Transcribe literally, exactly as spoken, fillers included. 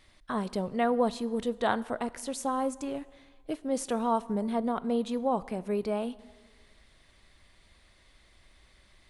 I don't know what you would have done for exercise, dear, if Mister Hoffman had not made you walk every day.